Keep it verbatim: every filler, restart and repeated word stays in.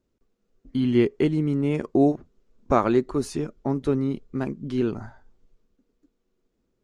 Il est éliminé au par l'Écossais Anthony McGill.